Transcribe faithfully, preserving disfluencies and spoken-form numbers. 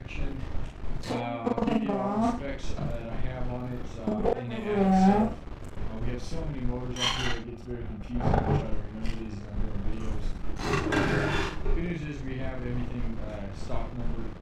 Uh, video specs uh, that I have on it uh, in the app. So, uh, we have so many motors up here it gets very confusing to try to remember these when I'm doing videos. Good news is we have everything uh, stock number